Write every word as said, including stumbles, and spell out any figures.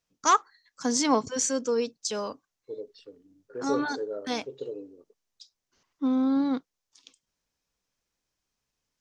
관심 없을 수도 있죠. 그렇죠. 그래서 음, 제가 네. 못 들어본 것 같아요. 음,